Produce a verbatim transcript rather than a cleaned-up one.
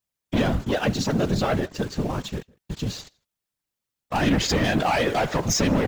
Yeah, yeah, I just have no desire to, to watch it. It just... I understand. I, I felt the same way